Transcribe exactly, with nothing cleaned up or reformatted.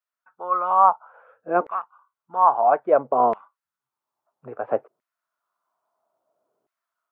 โปลอแล้วก็หม้อหอเจียมปอนี่ภาษา